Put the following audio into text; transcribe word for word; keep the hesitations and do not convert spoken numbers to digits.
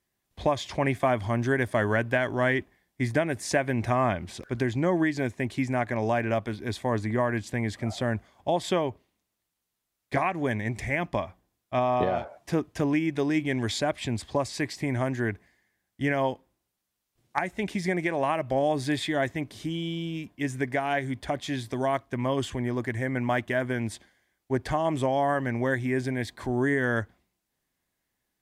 plus twenty-five hundred, if I read that right. He's done it seven times, but there's no reason to think he's not going to light it up as, as far as the yardage thing is concerned. Also, Godwin in Tampa uh, yeah. to, to lead the league in receptions, plus sixteen hundred. You know, I think he's going to get a lot of balls this year. I think he is the guy who touches the rock the most when you look at him and Mike Evans. With Tom's arm and where he is in his career,